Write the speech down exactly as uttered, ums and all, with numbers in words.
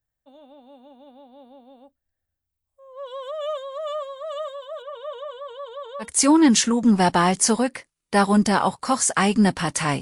Aktionen schlugen verbal zurück, darunter auch Kochs eigene Partei.